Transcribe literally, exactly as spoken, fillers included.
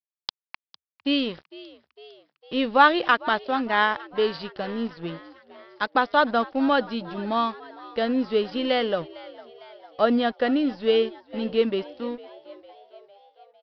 Sir, ivoire akpasua nga beji kanizwe. Akpasua donkumo di jumo kanizwe jilelo. Onya kanizwe ningembesu.